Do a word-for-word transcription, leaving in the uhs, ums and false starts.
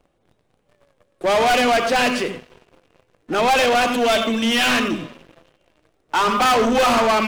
kwa wale wachache na wale watu wa duniani ambao huwa hawa